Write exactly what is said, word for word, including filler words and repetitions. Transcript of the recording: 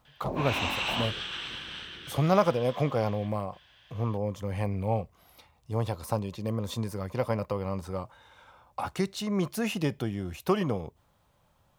格外しましたですね。そんな中でね、今回あのまあ本能寺の変のよんひゃくさんじゅういちねんめの真実が明らかになったわけなんですが、明智光秀という一人の